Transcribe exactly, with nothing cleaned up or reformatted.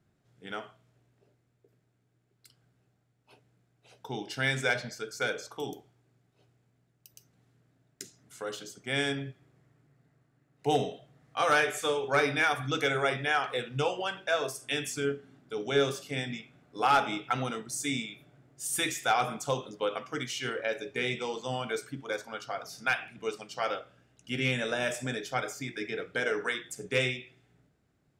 You know? Cool. Transaction success. Cool. Refresh this again. Boom. All right. So right now, if you look at it right now, if no one else enter the Whales Candy lobby, I'm going to receive six thousand tokens. But I'm pretty sure as the day goes on, there's people that's going to try to snipe. People that's going to try to get in at the last minute, try to see if they get a better rate today.